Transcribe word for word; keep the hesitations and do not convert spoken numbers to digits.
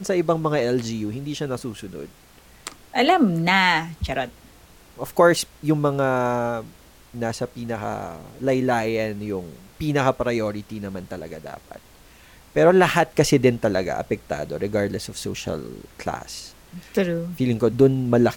sa ibang mga L G U, hindi siya nasusunod? Alam na, charot. Of course, yung mga nasa pinaka-laylayan, yung pinaka-priority naman talaga dapat. Pero lahat kasi din talaga apektado regardless of social class. True. Feeling ko, dun malaki